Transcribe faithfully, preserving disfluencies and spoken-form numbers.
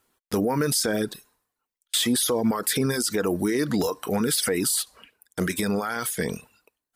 The woman said she saw Martinez get a weird look on his face and begin laughing.